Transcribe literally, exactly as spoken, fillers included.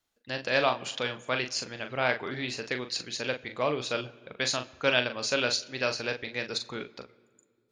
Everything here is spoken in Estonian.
Nende elamus toimub valitsemine praegu ühise tegutsemise lepingu alusel, peab esmalt kõnelema sellest, mida see leping endast kujutab.